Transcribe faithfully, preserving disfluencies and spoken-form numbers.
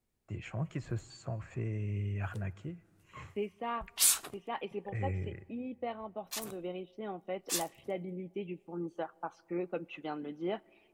Des gens qui se sont fait arnaquer. C'est ça, c'est ça. Et c'est pour ça que c'est Et hyper important de vérifier en fait la fiabilité du fournisseur. Parce que, comme tu viens de le dire,